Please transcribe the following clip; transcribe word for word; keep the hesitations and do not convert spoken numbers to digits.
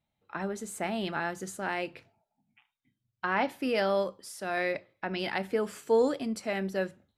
I was the same. I was just like, I feel so, I mean, I feel full in terms of